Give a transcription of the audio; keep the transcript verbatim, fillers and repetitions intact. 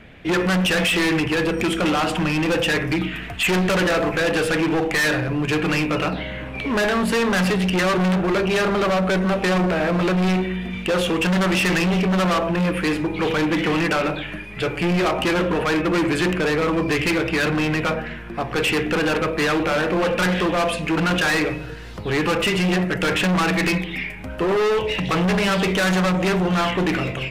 ये अपना check share नहीं किया, जबकि उसका लास्ट महीने का चेक भी छिहत्तर हजार रुपए है, जैसा कि वो कह रहा है, मुझे तो नहीं पता। तो मैंने उनसे मैसेज किया और मैंने बोला कि यार मतलब आपका इतना पे आउट आया, मतलब ये क्या सोचने का विषय नहीं है कि मतलब आपने फेसबुक प्रोफाइल पे क्यों नहीं डाला, जबकि आपकी अगर प्रोफाइल पे कोई विजिट करेगा और वो देखेगा कि हर महीने का आपका छिहत्तर हजार का पे आउट आ रहा है, तो वो अट्रैक्ट होगा, आपसे जुड़ना चाहेगा, और ये तो अच्छी चीज है, अट्रैक्शन मार्केटिंग। तो बंदे ने यहाँ पे क्या जवाब दिया वो मैं आपको दिखाता हूँ।